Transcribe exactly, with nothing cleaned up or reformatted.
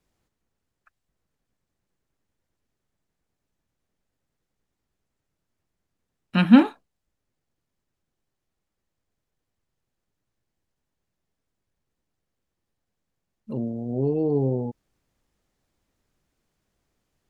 Ujú. Uh,